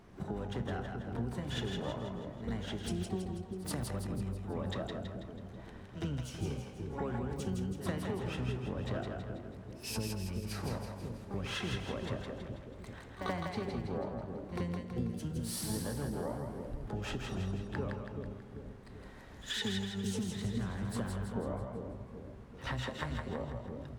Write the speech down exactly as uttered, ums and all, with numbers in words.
活着的不再是我，乃是基督在我里面活着，并且我如今在肉身活着，所以没错，我是活着。但这个我跟已经死了的我不是同一个。是因信神的儿子而活，他是爱我，